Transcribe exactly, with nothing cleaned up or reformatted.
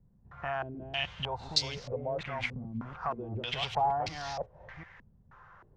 And you'll see the markings from how the injectors are firing.